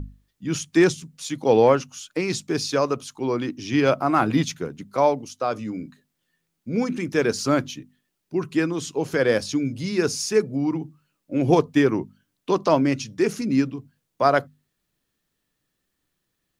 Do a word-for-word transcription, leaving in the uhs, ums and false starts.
e os textos psicológicos, em especial da psicologia analítica, de Carl Gustav Jung. Muito interessante, porque nos oferece um guia seguro, um roteiro totalmente definido para